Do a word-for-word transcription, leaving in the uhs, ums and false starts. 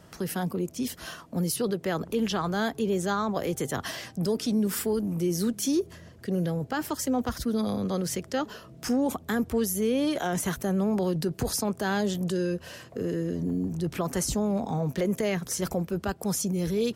Pour y faire un collectif, on est sûr de perdre et le jardin et les arbres, et cetera. Donc il nous faut des outils que nous n'avons pas forcément partout dans, dans nos secteurs pour imposer un certain nombre de pourcentages de, euh, de plantations en pleine terre. C'est-à-dire qu'on ne peut pas considérer